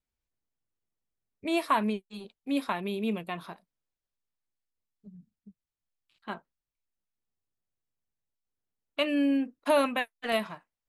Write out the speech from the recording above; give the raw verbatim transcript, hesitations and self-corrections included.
มีค่ะมีมีค่ะมีมีเหมือนกันค่ะอืมค่ะเป็นเทอมไปเลยค่ะ